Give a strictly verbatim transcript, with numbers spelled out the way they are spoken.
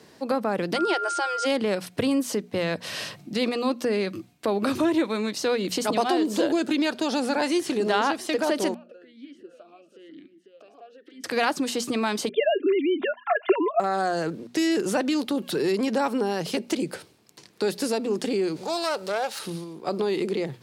Уговариваю. Да нет, на самом деле, в принципе, две минуты поуговариваем, и все, и все а снимаются. А потом другой пример тоже заразительный, да, но уже все готовы. Кстати, как раз мы еще снимаем всякие разные видео. А, ты забил тут недавно хет-трик. То есть ты забил три гола, да, в одной игре.